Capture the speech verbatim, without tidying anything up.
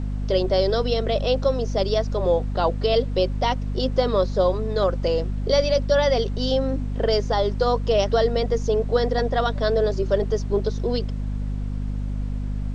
treinta de noviembre en comisarías como Cauquel, Petacc y Temozón Norte. La directora del I M S S resaltó que actualmente se encuentran trabajando en los diferentes puntos ubicados